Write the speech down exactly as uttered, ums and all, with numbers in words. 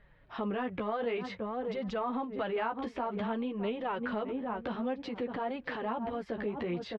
हमरा डर अछि जे जँ हम पर्याप्त सावधानी नहि राखब तऽ हमर चित्रकारी खराब भऽ सकैत अछि।